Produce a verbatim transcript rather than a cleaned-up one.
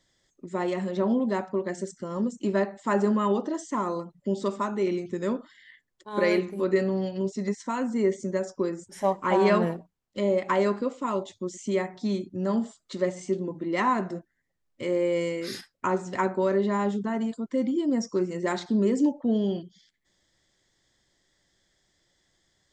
vai arranjar um lugar pra colocar essas camas e vai fazer uma outra sala com o sofá dele, entendeu? Pra Ah, ele poder entendi. não, não se desfazer assim das coisas. O Aí sofá, é o, né? é, aí é o que eu falo, tipo, se aqui não tivesse sido mobiliado, é, as- agora já ajudaria que eu teria minhas coisinhas. Eu acho que mesmo com